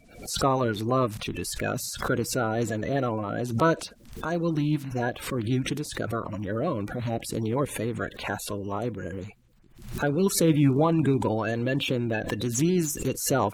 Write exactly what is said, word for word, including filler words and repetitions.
scholars love to discuss, criticize, and analyze, but I will leave that for you to discover on your own, perhaps in your favorite castle library. I will save you one Google and mention that the disease itself